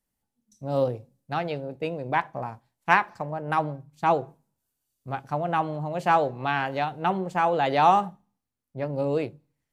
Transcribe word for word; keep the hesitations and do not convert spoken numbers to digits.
người. Nói như tiếng miền Bắc là pháp không có nông sâu, mà không có nông không có sâu, mà do nông sâu là do do người.